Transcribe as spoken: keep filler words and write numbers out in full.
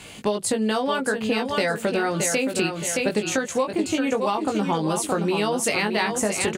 to no longer camp there for their own safety, but the church will continue to welcome the homeless for meals and access to